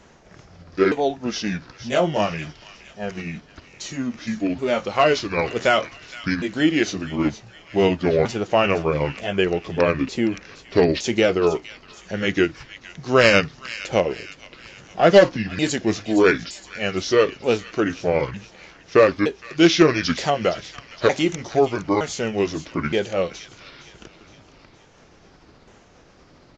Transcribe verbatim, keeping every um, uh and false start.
They will receive no money, and the two people who have the highest amount without being the greediest of the group will go on to the final round, and they will combine the two totals together and make a grand total. I thought the music was great, and the set was pretty fun. In fact, this show needs a comeback. Heck, even Corbin Burnson was a pretty good host.